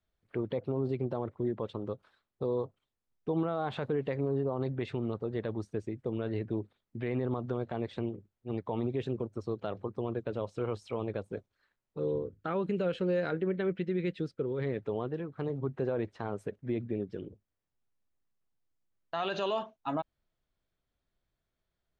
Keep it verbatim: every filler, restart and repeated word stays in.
তো টেকনোলজি কিন্তু আমার খুবই পছন্দ। তো তোমরা আশা করি টেকনোলজি অনেক বেশি উন্নত, যেটা বুঝতেছি তোমরা যেহেতু ব্রেনের মাধ্যমে কানেকশন মানে কমিউনিকেশন করতেছো, তারপর তোমাদের কাছে অস্ত্র শস্ত্র অনেক আছে। তো তাও কিন্তু আসলে আলটিমেটলি আমি পৃথিবীকে চুজ করবো। হ্যাঁ, তোমাদের ওখানে ঘুরতে যাওয়ার ইচ্ছা আছে দুই একদিনের জন্য। তাহলে চলো আমরা